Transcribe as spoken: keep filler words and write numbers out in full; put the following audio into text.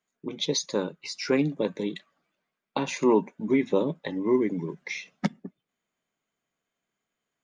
Winchester is drained by the Ashroad River and Roaring Brook.